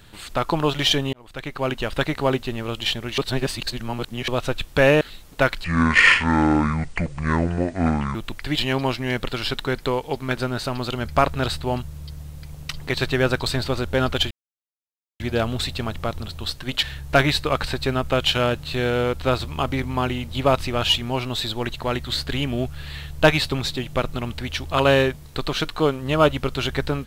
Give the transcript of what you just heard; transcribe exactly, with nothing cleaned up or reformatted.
v takom rozlišení, alebo v takej kvalite a v takej kvalite nevzlišení rodičov. Ocenite si, keď máme niečo dvadsať pé, tak tiež uh, YouTube, neumo- uh, YouTube Twitch neumožňuje, pretože všetko je to obmedzené samozrejme partnerstvom. Keď chcete viac ako sedemstodvadsať pé natáčať videa, musíte mať partnerstvo s Twitch. Takisto ak chcete natáčať, teda aby mali diváci vaši možnosť si zvoliť kvalitu streamu, takisto musíte byť partnerom Twitchu, ale toto všetko nevadí, pretože keď ten